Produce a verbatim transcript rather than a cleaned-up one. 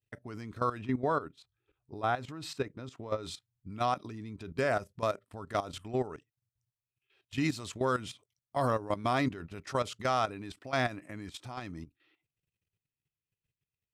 with encouraging words. Lazarus' sickness was not leading to death, but for God's glory. Jesus' words are a reminder to trust God and his plan and his timing,